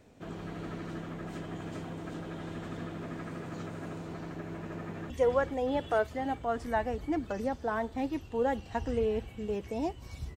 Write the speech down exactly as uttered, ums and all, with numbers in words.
ज़रूरत नहीं है पर्स लेना, पर्स लाकर इतने बढ़िया प्लांट हैं कि पूरा ढक ले लेते हैं।